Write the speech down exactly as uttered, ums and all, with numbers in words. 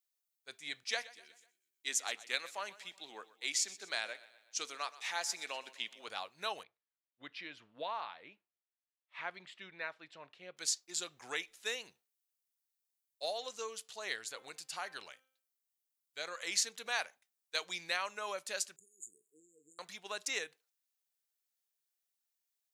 that the objective is identifying people who are asymptomatic so they're not passing it on to people without knowing, which is why having student athletes on campus is a great thing. All of those players that went to Tigerland that are asymptomatic, that we now know have tested positive, some people that did,